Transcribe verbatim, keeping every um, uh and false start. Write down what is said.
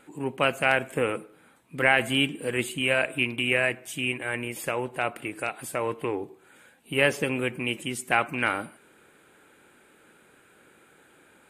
रूपाचा अर्थ Brazil, Russia, India, चीन आणि south Africa असा होतो। या संघटनेची स्थापना